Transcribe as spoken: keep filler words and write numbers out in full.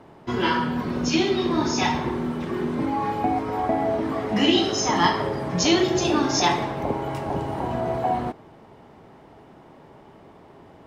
じゅうにごうしゃ、グリーン車はじゅういちごうしゃ。